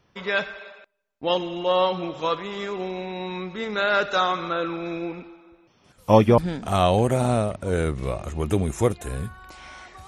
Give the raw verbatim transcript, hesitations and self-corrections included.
والله خبير بما تعملون. Ahora eh, has vuelto muy fuerte, ¿eh?